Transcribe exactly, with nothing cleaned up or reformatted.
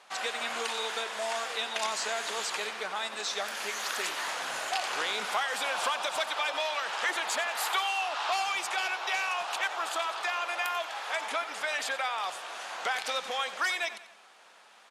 Getting into it a little bit more in Los Angeles, getting behind this young Kings team. Green fires it in front, deflected by Moeller. Here's a chance, Stoll. Oh, he's got him down. Kiprusoff down and out, and couldn't finish it off. Back to the point, Green again.